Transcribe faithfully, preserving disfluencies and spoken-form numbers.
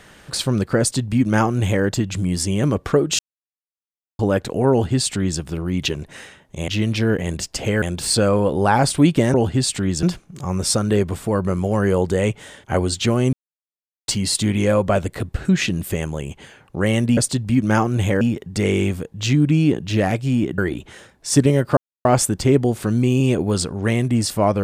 From the Crested Butte Mountain Heritage Museum approached to collect oral histories of the region, and ginger and terror. And so last weekend, oral histories, on the Sunday before Memorial Day, I was joined in the studio by the Capuchin family, Randy, Crested Butte Mountain, Harry, Dave, Judy, Jackie, Jerry. Sitting across the table from me was Randy's father,